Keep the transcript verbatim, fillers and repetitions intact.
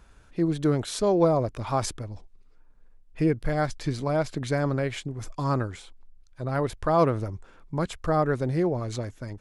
He was doing so well at the hospital. He had passed his last examination with honors, and I was proud of them, much prouder than he was, I think.